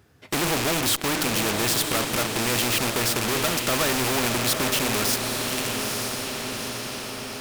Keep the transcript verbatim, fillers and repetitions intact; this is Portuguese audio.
Ele roubou um biscoito um dia desses para comer, a gente não percebeu, estava ele roendo o biscoitinho doce.